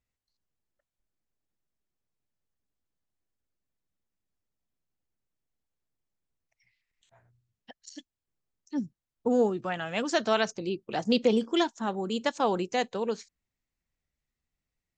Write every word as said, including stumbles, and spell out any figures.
Uy, bueno, a mí me gustan todas las películas. Mi película favorita, favorita de todos los